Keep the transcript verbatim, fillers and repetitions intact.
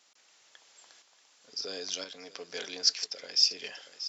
заяц жареный по берлински вторая серия